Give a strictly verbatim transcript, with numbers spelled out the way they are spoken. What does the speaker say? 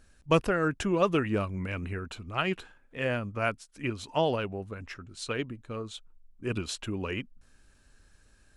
But there are two other young men here tonight, and that is all I will venture to say because it is too late.